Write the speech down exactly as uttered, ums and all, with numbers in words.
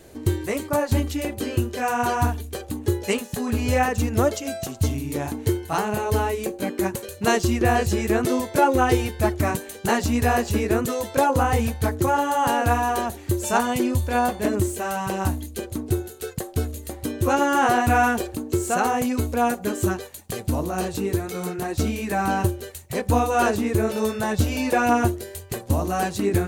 Vem com a gente brincar. Tem folia de noite e de dia, para lá e pra cá, na gira girando pra lá e pra cá, na gira girando pra lá e pra Clara saiu pra dançar. Clara saiu pra dançar. Rebola girando na gira, rebola girando na gira, rebola girando.